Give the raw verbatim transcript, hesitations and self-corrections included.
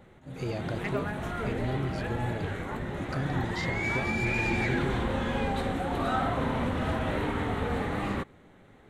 ey'akatwe eine amatsiko maraingwa kandi neeshangwa eyemereire.